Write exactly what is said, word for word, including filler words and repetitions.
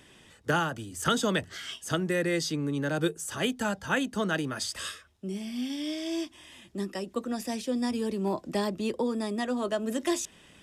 ダービーさん勝目、はい、サンデーレーシングに並ぶ最多タイとなりましたね。えなんか一国の最初になるよりもダービーオーナーになる方が難しい。